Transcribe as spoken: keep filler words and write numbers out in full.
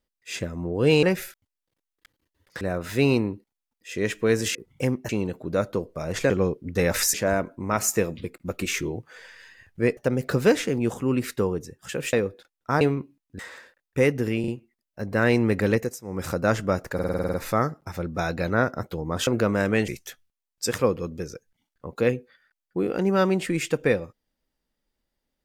שאמורים להבין שיש פה איזושהי נקודת תורפה, יש להם לו די אפסי שהיה מאסטר בקישור, ואתה מקווה שהם יוכלו לפתור את זה. עכשיו שאיות, האם פדרי עדיין מגלה את עצמו מחדש בהתקפה, אבל בהגנה התרומה שם גם מאמן שיט. צריך להודות בזה, אוקיי? אני מאמין שהוא ישתפר.